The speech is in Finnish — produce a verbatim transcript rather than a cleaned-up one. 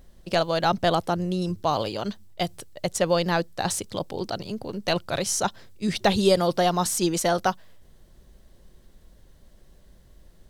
mikä voidaan pelata niin paljon, että et se voi näyttää sit lopulta niin kuin telkkarissa yhtä hienolta ja massiiviselta